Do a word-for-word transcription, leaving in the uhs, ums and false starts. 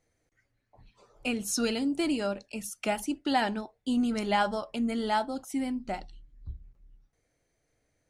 El suelo interior es casi plano y nivelado en el lado occidental.